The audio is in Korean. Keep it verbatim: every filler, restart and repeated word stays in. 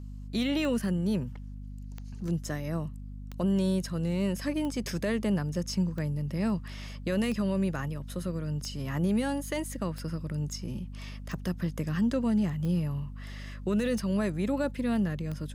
일이오사님 문자예요. 언니, 저는 사귄 지 두 달 된 남자친구가 있는데요. 연애 경험이 많이 없어서 그런지 아니면 센스가 없어서 그런지 답답할 때가 한두 번이 아니에요. 오늘은 정말 위로가 필요한 날이어서